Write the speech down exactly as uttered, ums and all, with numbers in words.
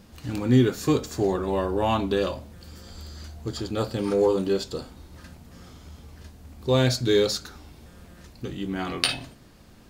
And we need a foot for it, or a rondelle, which is nothing more than just a glass disc that you mount it on.